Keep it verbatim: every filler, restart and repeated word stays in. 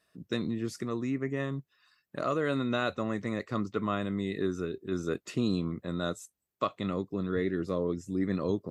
then you're just gonna leave again. Other than that, the only thing that comes to mind to me is a is a team, and that's fucking Oakland Raiders always leaving Oakland.